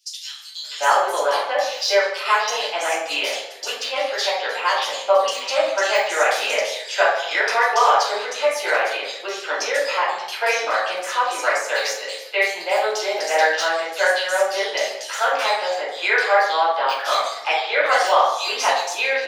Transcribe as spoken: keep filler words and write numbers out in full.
Valuable assets? Their passion and ideas. We can't protect your passion, but we can protect your ideas. Trust Gearhart Law to protect your ideas with premier patent, trademark, and copyright services. There's never been a better time to start your own business. Contact us at gearhart law dot com. At Gearhart Law, we have years